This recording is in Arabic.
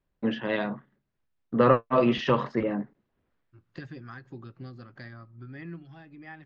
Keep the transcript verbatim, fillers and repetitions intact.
مش هيعرف. ده رأيي الشخصي يعني. متفق معاك في وجهة نظرك، ايوه، بما انه مهاجم يعني